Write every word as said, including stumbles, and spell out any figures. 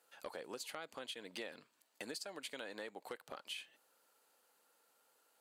Okay, let's try punch in again. And this time we're just going to enable quick punch.